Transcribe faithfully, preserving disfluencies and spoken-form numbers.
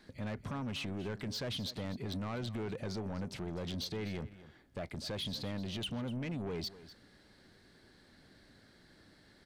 And I promise you, their concession stand is not as good as the one at Three Legends Stadium. That concession stand is just one of many ways